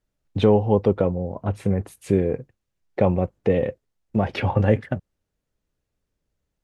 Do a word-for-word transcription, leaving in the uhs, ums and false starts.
情報とかも集めつつ、頑張って、まあ、兄弟かな。